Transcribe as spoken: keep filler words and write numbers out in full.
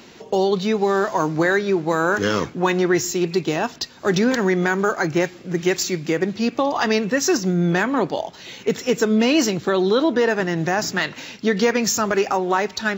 old you were or where you were yeah. when you received a gift? Or do you even remember a gift, the gifts you've given people? I mean, this is memorable. It's, it's amazing for a little bit of an investment. You're giving somebody a lifetime